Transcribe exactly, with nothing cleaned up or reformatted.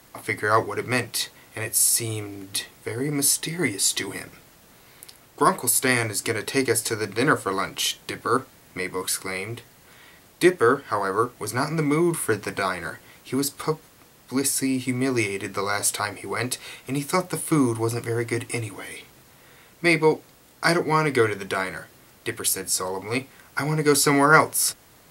figure out what it meant, and it seemed very mysterious to him. "Grunkle Stan is going to take us to the dinner for lunch, Dipper," Mabel exclaimed. Dipper, however, was not in the mood for the diner. He was publicly humiliated the last time he went, and he thought the food wasn't very good anyway. "Mabel, I don't want to go to the diner," Dipper said solemnly. "I want to go somewhere else."